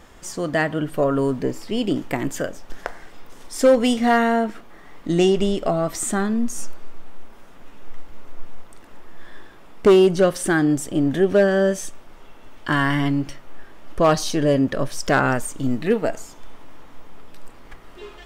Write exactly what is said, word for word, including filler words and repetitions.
So that will follow this reading, Cancers. So we have Lady of Suns, Page of Suns in reverse, and Postulant of Stars in reverse.